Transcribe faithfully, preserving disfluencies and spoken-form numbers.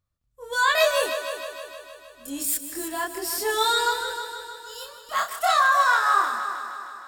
ディスクラクションインパクト。